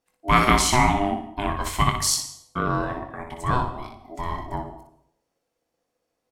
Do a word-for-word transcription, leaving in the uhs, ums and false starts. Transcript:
by showing and affects uh, development.